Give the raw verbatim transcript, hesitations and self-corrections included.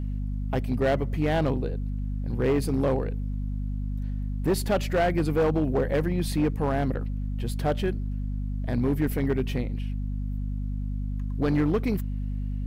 I can grab a piano lid and raise and lower it. This touch drag is available wherever you see a parameter. Just touch it and move your finger to change. When you're looking